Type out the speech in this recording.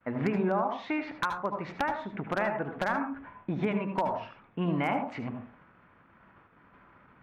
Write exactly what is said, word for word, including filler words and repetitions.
δηλώσεις από τη στάση του Πρόεδρου Τραμπ γενικώς. Είναι έτσι?